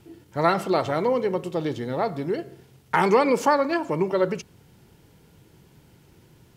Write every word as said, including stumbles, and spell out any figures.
raha ny filazanao andeha matonta le général dia ny hoe androany ny farany a vanomka lapitro